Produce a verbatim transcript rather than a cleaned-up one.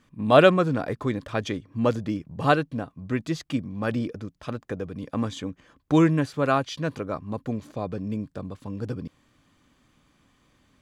ꯃꯔꯝ ꯑꯗꯨꯅ ꯑꯩꯈꯣꯏꯅ ꯊꯥꯖꯩ ꯃꯗꯨꯗꯤ ꯚꯥꯔꯠꯅ ꯕ꯭ꯔꯤꯇꯤꯁꯀꯤ ꯃꯔꯤ ꯑꯗꯨ ꯊꯗꯠꯀꯗꯕꯅꯤ ꯑꯃꯁꯨꯡ ꯄꯨꯔꯅ ꯁ꯭ꯋꯥꯔꯥꯖ ꯅꯠꯇ꯭ꯔꯒ ꯃꯄꯨꯡ ꯐꯥꯕ ꯅꯤꯡꯇꯝꯕ ꯐꯪꯒꯗꯕꯅꯤ꯫